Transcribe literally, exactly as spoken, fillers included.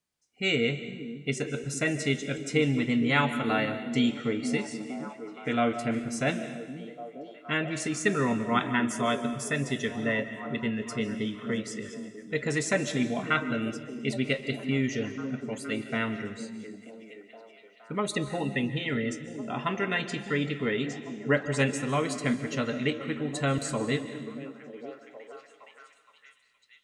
Here is that the percentage of tin within the alpha layer decreases below ten percent, and we see similar on the right hand side, the percentage of lead within the tin decreases, because essentially what happens is we get diffusion across these boundaries. The most important thing here is that one hundred eighty-three degrees represents the lowest temperature that liquid will turn solid,